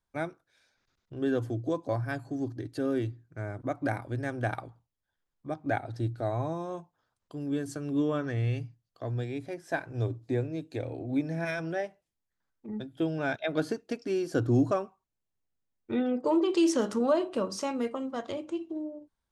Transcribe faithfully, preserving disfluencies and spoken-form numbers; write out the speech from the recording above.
lắm. Bây giờ Phú Quốc có hai khu vực để chơi là Bắc đảo với Nam đảo. Bắc đảo thì có công viên Sun World này, có mấy cái khách sạn nổi tiếng như kiểu Winham đấy. Ừ. Nói chung là em có thích thích đi sở thú không? Ừ, cũng thích đi sở thú ấy, kiểu xem mấy con vật ấy, thích